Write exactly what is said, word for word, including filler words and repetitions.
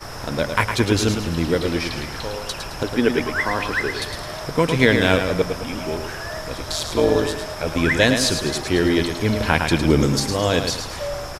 and their activism in the revolutionary cause has been a big part of this. We're going to hear now about a new book that explores how the events of this period impacted women's lives.